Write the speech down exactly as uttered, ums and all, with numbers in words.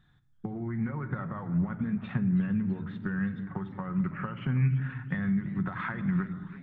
Well, what we know is that about one in ten men will experience postpartum depression, and with a heightened risk